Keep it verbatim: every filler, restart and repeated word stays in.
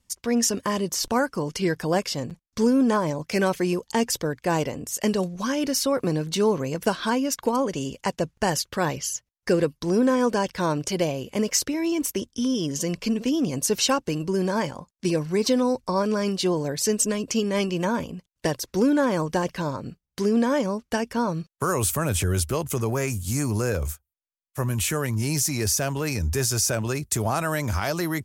bring some added sparkle to your collection, Blue Nile can offer you expert guidance and a wide assortment of jewelry of the highest quality at the best price. Go to Blue Nile dot com today and experience the ease and convenience of shopping Blue Nile, the original online jeweler since nineteen ninety-nine. That's Blue Nile dot com. Blue Nile dot com. Burrow's furniture is built for the way you live. From ensuring easy assembly and disassembly to honoring highly